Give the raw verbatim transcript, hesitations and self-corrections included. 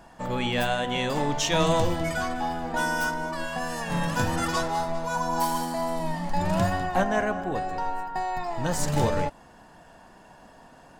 Ko ja neučou а на работы, на сборы.